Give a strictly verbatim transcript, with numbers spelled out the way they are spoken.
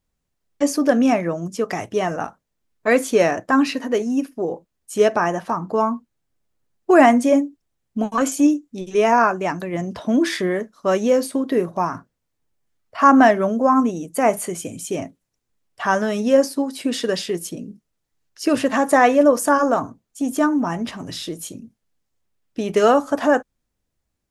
耶稣的面容就改变了，而且当时他的衣服洁白的放光。忽然间，摩西、以利亚两个人同时和耶稣对话，他们荣光里再次显现，谈论耶稣去世的事情，就是他在耶路撒冷即将完成的事情。彼得和他的